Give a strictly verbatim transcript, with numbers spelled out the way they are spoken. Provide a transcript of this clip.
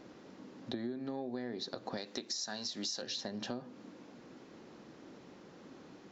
Do you know where is Aquatic Science Research Centre?